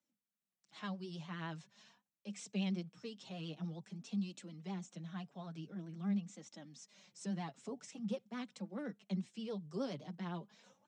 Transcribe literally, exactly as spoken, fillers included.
how we have expanded pre-K and will continue to invest in high-quality early learning systems so that folks can get back to work and feel good about